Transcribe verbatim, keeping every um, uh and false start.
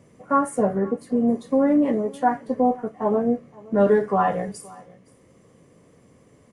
Crossover between the touring and retractable propeller motor gliders.